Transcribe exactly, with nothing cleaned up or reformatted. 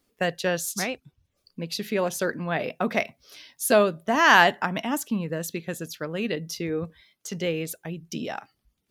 that just right. makes you feel a certain way. Okay. So that I'm asking you this because it's related to today's idea.